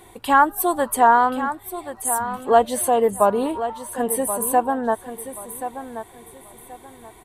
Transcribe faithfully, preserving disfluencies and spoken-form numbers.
The council, the town's council, the town legislative body, legislative consists body, of seven members.